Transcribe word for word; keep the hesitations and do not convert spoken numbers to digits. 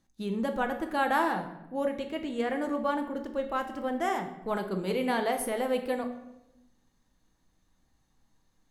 இந்த படத்துக்காடா ஒரு டிக்கெட் இருநூறு ரூபான்னு கொடுத்து போய் பார்த்துட்டு வந்த? உனக்கு மெரினால சிலை வைக்கணும்.